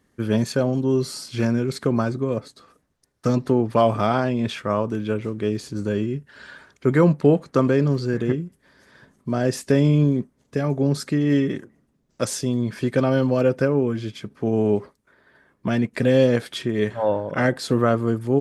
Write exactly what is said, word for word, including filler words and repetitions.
Sobrevivência é um dos gêneros que eu mais gosto. Tanto Valheim, Shrouded, já joguei esses daí. Joguei um pouco também, não zerei. Mas tem, tem alguns que, assim, fica na memória até hoje. Tipo, Minecraft, Ark Ó, Survival